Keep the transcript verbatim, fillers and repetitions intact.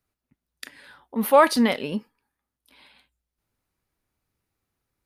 Unfortunately